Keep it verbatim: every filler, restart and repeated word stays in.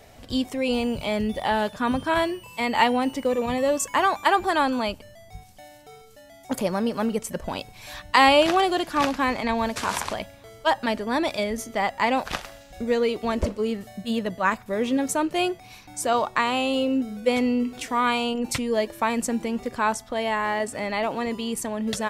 E three and, and uh, Comic-Con, and I want to go to one of those. I don't I don't plan on like. Okay, let me let me get to the point. I want to go to Comic-Con and I want to cosplay, but my dilemma is that I don't really want to believe, be the black version of something. So I've been trying to like find something to cosplay as, and I don't want to be someone who's not